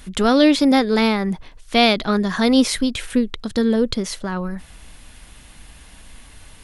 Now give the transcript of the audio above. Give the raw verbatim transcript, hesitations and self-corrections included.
Dwellers in that land fed on the honey-sweet fruit of the lotus flower.